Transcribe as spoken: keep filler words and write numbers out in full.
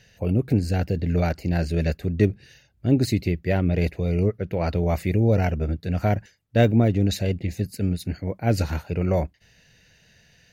ኮይኑ ክንዛተ ድልዋቲና ዝበለት ውድብ መንግስቲ ኢትዮጵያ መሬት ወይሩ ዕጡቃት ዋፊሩ ወራር ብምጥንኻር ዳግማይ ጆኖሳይድ ይፍጽም ምጽንሑ ኣዘኻኺሩሎ